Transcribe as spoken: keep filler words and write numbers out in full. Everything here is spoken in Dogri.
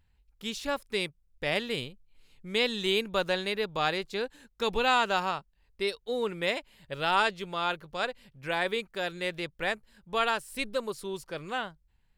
किश हफ्ते पैह्‌लें में लेन बदलने दे बारे च घबरा दा हा ते हून में राजमार्ग पर ड्राइविंग करने दे परैंत्त बड़ा सिद्ध मसूस करनां!